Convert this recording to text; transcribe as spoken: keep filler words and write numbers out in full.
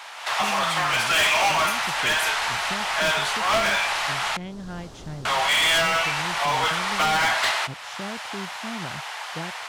I'm going to turn this thing on as it, as it's running. In Shanghai, China. Go in, hold it back. At Xiaotu China dot